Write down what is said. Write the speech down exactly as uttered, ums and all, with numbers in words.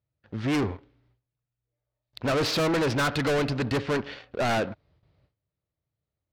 view. Now, this sermon is not to go into the different uh,